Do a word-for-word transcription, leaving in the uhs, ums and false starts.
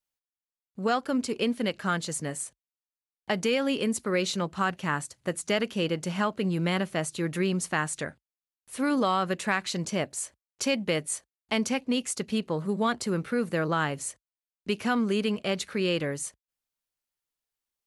Welcome to Infinite Consciousness, a daily inspirational podcast that's dedicated to helping you manifest your dreams faster through law of attraction tips, tidbits, and techniques to people who want to improve their lives, become leading-edge creators.